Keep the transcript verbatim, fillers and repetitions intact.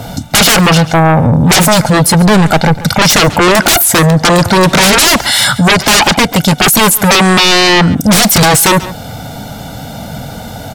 пожар может возникнуть в доме, который подключен к коммуникации, но там никто не проверяет. Вот опять-таки посредством жителей